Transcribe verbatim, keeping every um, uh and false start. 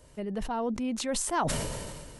Edit the file deeds yourself.